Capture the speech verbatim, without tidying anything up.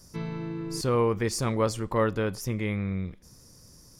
So this song was recorded singing